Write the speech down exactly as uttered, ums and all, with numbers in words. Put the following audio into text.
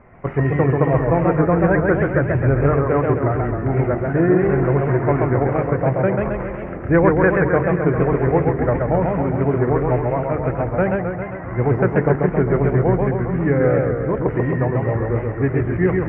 Notre émission Nous sommes ensemble, c'est en direct jusqu'à dix-neuf heures, heure de Paris. Vous nous appelez, numéro téléphone zéro un cinquante-cinq, zéro sept cinquante-huit zéro zéro depuis la France, ou zéro zéro trente-trois cinquante-cinq, zéro sept cinquante-huit zéro zéro depuis d'autres pays dans le monde. Vous êtes sûr